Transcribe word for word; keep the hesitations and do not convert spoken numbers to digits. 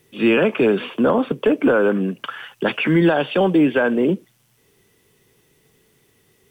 Je dirais que sinon, c'est peut-être le, l'accumulation des années.